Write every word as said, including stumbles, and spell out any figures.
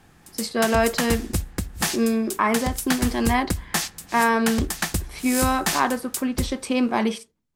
sich da Leute ähm, einsetzen im Internet ähm, für gerade so politische Themen, weil ich